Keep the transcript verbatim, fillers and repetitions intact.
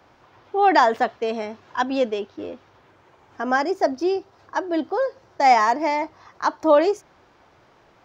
वो डाल सकते हैं। अब ये देखिए हमारी सब्ज़ी अब बिल्कुल तैयार है। अब थोड़ी